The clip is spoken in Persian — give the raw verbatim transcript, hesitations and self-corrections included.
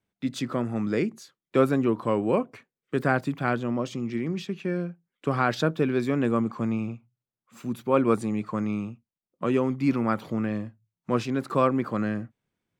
Did she come home late? Doesn't your car work? به ترتیب ترجمه‌اش اینجوری میشه که تو هر شب تلویزیون نگاه میکنی؟ فوتبال بازی میکنی؟ آیا اون دیر اومد خونه؟ ماشینت کار میکنه؟